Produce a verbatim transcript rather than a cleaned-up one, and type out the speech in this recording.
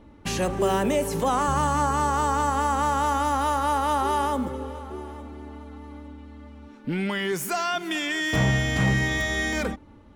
Наша память вам. Мы за мир.